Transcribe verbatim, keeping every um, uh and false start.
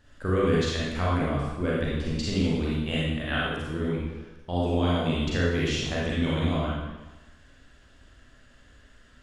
Gurevich and Kalganov, who had been continually in and out of the room all the while the interrogation had been going on,